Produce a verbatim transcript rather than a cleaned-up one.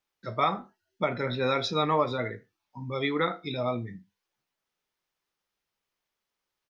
Escapà per traslladar-se de nou a Zagreb, on va viure il·legalment.